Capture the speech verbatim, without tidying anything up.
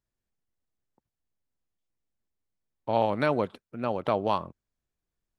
哦，那我那我倒忘了。